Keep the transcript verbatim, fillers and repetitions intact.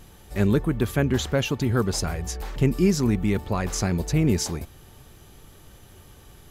and Liquid Defender specialty herbicides can easily be applied simultaneously.